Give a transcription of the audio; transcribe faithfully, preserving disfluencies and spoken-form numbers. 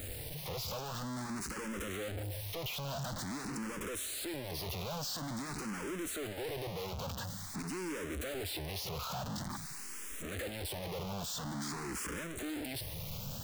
Расположенная на втором этаже, точно ответ на вопрос сына, затерялся где-то на улицах города Белпорт, где и обитало семейство Хардин. Наконец он обернулся к Джои Фрэнку и...